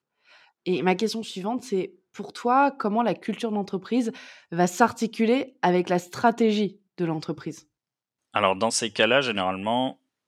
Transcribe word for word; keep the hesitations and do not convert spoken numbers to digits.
Et ma question suivante, c'est pour toi, comment la culture d'entreprise va s'articuler avec la stratégie de l'entreprise? Alors dans ces cas-là, généralement,